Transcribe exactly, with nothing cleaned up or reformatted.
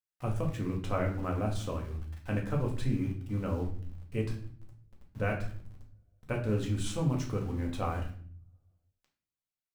I thought you looked tired when I last saw you, and a cup of tea, you know, it... that... that does you so much good when you're tired.